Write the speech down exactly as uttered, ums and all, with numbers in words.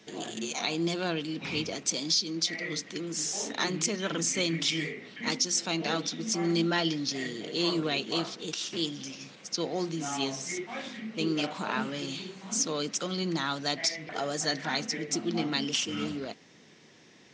I never really paid attention to those things until recently. I just find out ukuthi nginemali nje e-U I F ehleli. So all these years bengekho aware. So it's only now that I was advised ukuthi kunemali ehleli e-U I F.